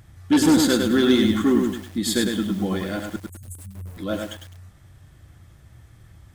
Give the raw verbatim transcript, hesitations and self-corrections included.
Business has really improved, he said to the boy after he left.